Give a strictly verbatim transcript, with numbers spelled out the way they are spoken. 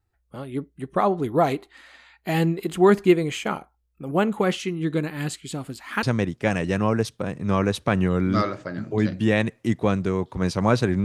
Well, you're, you're probably right, and it's worth giving a shot. The one question you're going to ask yourself is how... Es americana, ella no habla, espa- no habla español, no habla español muy sí. bien, y cuando comenzamos a salir